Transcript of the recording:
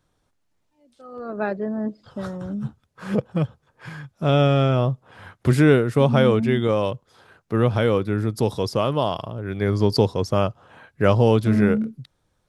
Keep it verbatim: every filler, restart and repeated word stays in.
太逗了吧，真的是。呃，不是说还有这嗯个，不是说还有就是做核酸嘛，人那个做做核酸，然后就是嗯